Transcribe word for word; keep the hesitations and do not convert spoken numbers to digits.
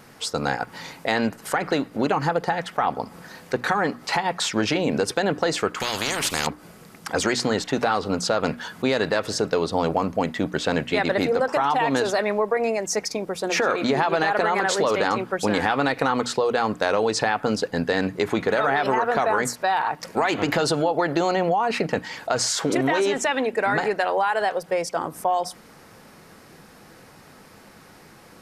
than that. And frankly, we don't have a tax problem. The current tax regime that's been in place for twelve years now, as recently as two thousand seven, we had a deficit that was only one point two percent of G D P. Yeah, but if you the look at taxes, is, I mean, we're bringing in sixteen percent of sure, G D P. Sure, you have an economic slowdown. When you have an economic slowdown, that always happens. And then if we could ever well, have we a recovery, back. right, because of what we're doing in Washington. A two thousand seven, you could argue that a lot of that was based on false